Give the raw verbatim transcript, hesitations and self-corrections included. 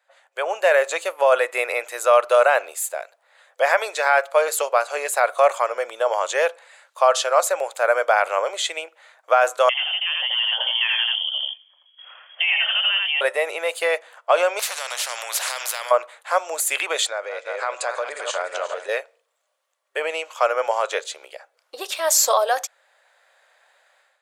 به اون درجه که والدین انتظار دارن نیستن. به همین جهت پای صحبت‌های سرکار خانم مینا مهاجر، کارشناس محترم برنامه میشینیم و از دان... والدین اینه که آیا میشه دانش آموز همزمان هم موسیقی بشنوه هم تکالیفش رو انجام بده؟ ببینیم خانم مهاجر چی میگن. یکی از سوالات